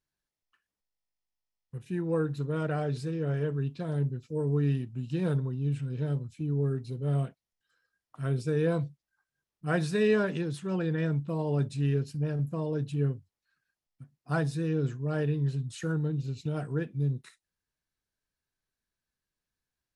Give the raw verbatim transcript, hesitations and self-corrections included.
a few words about Isaiah every time. Before we begin, we usually have a few words about Isaiah. Isaiah is really an anthology. It's an anthology of Isaiah's writings and sermons. It's not written in